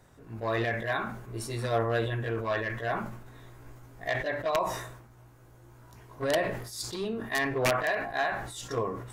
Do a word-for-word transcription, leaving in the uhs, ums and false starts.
boiler drum. This is our horizontal boiler drum. At the top, where steam and water are stored.